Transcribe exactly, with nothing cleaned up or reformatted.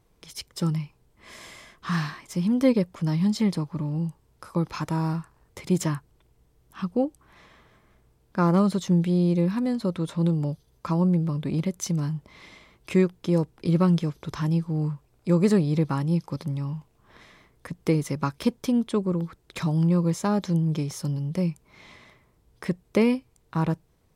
직전에 아 이제 힘들겠구나 현실적으로 그걸 받아들이자 하고 그러니까 아나운서 준비를 하면서도 저는 뭐 강원민방도 일했지만 교육기업, 일반기업도 다니고 여기저기 일을 많이 했거든요. 그때 이제 마케팅 쪽으로 경력을 쌓아둔 게 있었는데 그때 알았,